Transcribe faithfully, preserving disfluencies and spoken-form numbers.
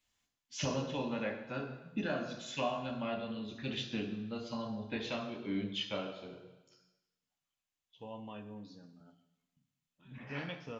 Salata olarak da birazcık soğan ve maydanozu karıştırdığında sana muhteşem bir öğün çıkartıyor. Soğan maydanoz yanına. Denemek lazım.